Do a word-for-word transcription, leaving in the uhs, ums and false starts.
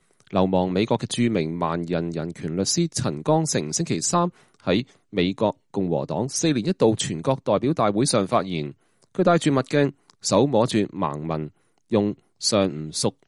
流亡美國嘅著名萬人人權律師陳光誠星期三喺美國共和黨四年一度全國代表大會上發言，佢戴住墨鏡，手摸住盲文，用尚唔熟